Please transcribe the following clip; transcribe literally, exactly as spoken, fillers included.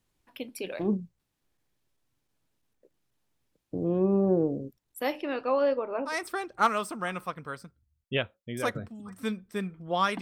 Kenchiloé. Mm. Mm. ¿Sabes que me acabo de acordar? Science friend? I don't know, some random fucking person. Yeah, exactly. It's like, then, then why